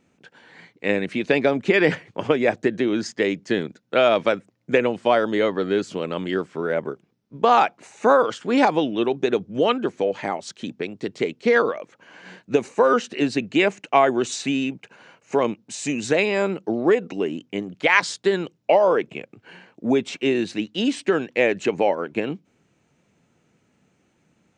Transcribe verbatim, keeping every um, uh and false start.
And if you think I'm kidding, all you have to do is stay tuned. Uh, if I, they don't fire me over this one, I'm here forever. But first, we have a little bit of wonderful housekeeping to take care of. The first is a gift I received from Suzanne Ridley in Gaston, Oregon, which is the eastern edge of Oregon.